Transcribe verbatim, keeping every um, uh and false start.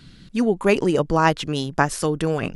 You will greatly oblige me by so doing.